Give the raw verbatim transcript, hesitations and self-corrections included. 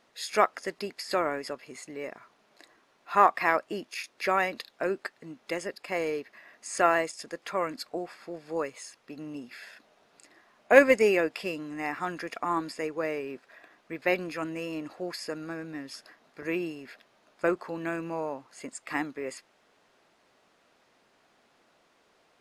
struck the deep sorrows of his lyre. Hark how each giant oak and desert cave sighs to the torrent's awful voice beneath. Over thee, O King, their hundred arms they wave, revenge on thee in wholesome murmurs breathe, vocal no more since Cambria's